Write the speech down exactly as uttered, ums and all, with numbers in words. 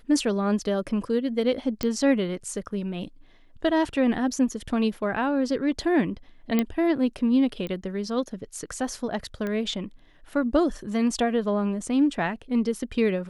Mister Lonsdale concluded that it had deserted its sickly mate, but after an absence of twenty-four hours it returned, and apparently communicated the result of its successful exploration, for both then started along the same track and disappeared over